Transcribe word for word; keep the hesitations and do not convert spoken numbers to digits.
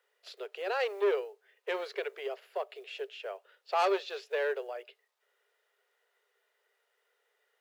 Snooki. And I knew it was going to be a fucking shit show. So I was just there to, like,